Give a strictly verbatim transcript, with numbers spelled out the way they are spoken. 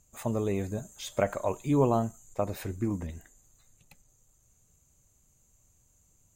fan de leafde sprekke al iuwenlang ta de ferbilding.